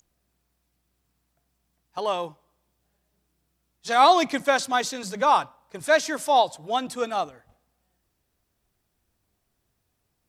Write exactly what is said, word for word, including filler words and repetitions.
Hello? You say, I only confess my sins to God. Confess your faults one to another.